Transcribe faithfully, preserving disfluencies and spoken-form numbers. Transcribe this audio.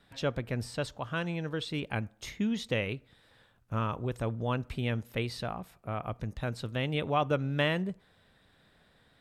Up against Susquehanna University on Tuesday uh, with a one p.m. face-off uh, up in Pennsylvania, while the men